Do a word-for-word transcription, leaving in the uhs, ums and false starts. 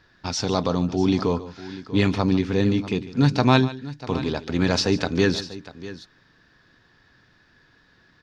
hacerla para un público bien family friendly, que no está mal, porque las primeras seis también